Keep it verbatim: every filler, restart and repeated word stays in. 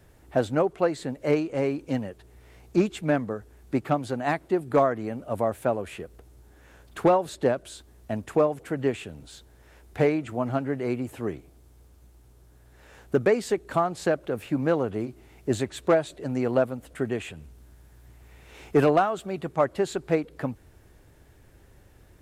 has no place in A A in it. Each member becomes an active guardian of our fellowship. Twelve Steps and Twelve Traditions, page one hundred eighty-three. The basic concept of humility is expressed in the eleventh tradition. It allows me to participate completely